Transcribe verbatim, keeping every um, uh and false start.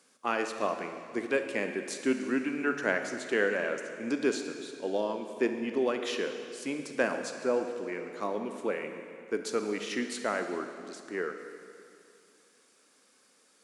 Eyes popping, the cadet candidates stood rooted in their tracks and stared as, in the distance, a long, thin, needle-like ship seemed to bounce delicately in a column of flame, then suddenly shoot skyward and disappear.